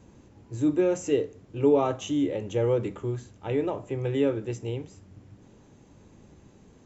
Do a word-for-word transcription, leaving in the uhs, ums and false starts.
Zubir Said Loh Ah Chee and Gerald De Cruz are you not familiar with these names